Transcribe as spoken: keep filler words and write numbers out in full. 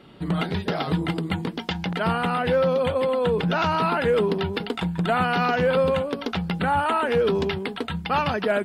ìmàníjàrú. láàárẹ̀ o láàárẹ̀ o láàárẹ̀ o láàárẹ̀ o máa jẹ́